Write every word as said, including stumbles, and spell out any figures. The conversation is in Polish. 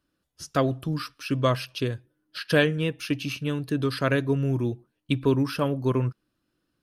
"Stał tuż przy baszcie, szczelnie przyciśnięty do szarego muru i poruszał gorączkowo